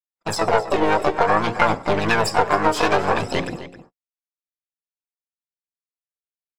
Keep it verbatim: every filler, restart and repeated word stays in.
Es otra actividad económica que viene destacándose desde el principio.